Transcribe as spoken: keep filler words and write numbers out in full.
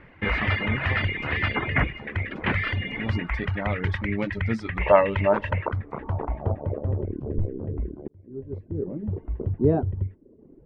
or something. It wasn't Tick Gallery, it's when we went to visit the Barrows Mansion. You were just here, weren't you? Yeah.